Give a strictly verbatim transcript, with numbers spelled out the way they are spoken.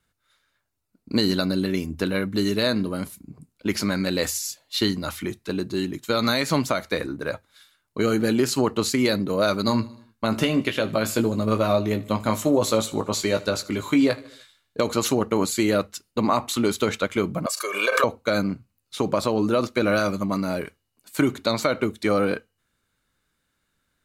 Milan eller inte, eller blir det ändå en liksom M L S Kina-flytt eller dylikt? För han är som sagt äldre. Och jag har ju väldigt svårt att se ändå, även om man tänker sig att Barcelona behöver all hjälp de kan få, så är det svårt att se att det skulle ske. Det är också svårt att se att de absolut största klubbarna skulle plocka en så pass åldrad spelare, även om man är fruktansvärt duktig och